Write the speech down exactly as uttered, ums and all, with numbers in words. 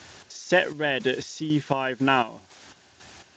Set red at c five now.